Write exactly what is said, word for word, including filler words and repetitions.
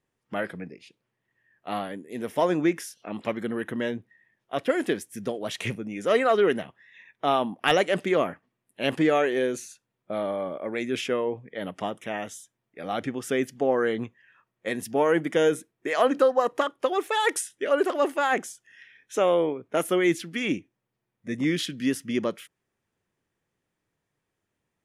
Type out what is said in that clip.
my recommendation. Uh, in, in the following weeks, I'm probably going to recommend alternatives to Don't Watch Cable News. Oh, you know, I'll do it now. Um, I like N P R. N P R is uh, a radio show and a podcast. A lot of people say it's boring. And it's boring because they only talk about, talk, talk about facts. They only talk about facts. So that's the way it should be. The news should just be about